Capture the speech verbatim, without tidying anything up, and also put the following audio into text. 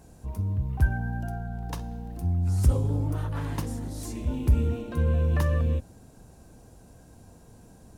So my eyes can see.